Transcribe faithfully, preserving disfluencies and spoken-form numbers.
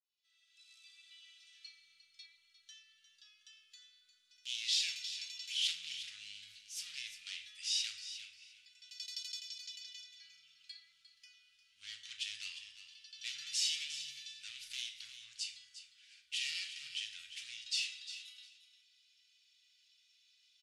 你是我生命中最美的相信。我也不知道流星能飞多久，值不值得追求。